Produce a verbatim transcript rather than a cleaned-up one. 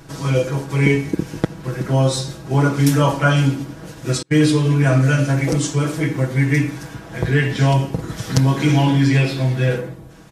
aircraft parade, but it was over a period of time. The space was only one hundred thirty-two square feet, but we did a great job in working all these years from there.